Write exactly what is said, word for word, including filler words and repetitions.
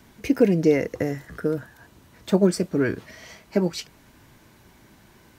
피클은 이제 그 저골세포를 회복시